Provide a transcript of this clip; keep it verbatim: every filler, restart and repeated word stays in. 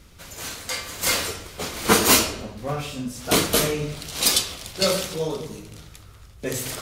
A Russian style. Just closely. Best